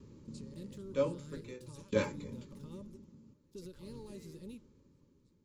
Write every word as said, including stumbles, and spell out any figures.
Don't forget the jacket. It analyzes any